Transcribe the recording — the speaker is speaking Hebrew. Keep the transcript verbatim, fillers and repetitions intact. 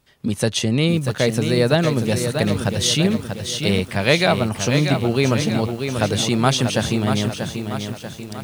מצד שני, בקיץ הזה היא עדיין לא מביאה שחקנים חדשים, כרגע, אבל אנחנו שומעים דיבורים על שמות חדשים, מה שמשכים העניין.